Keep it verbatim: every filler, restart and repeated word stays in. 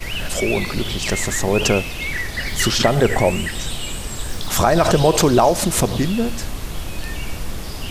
froh und glücklich, dass das heute zustande kommt. Frei nach dem Motto Laufen verbindet.